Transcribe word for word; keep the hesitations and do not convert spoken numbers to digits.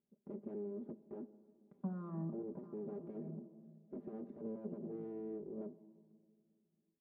पहचान नहीं हो सकता। हाँ, जाते हैं तो आज कल लोग अपनी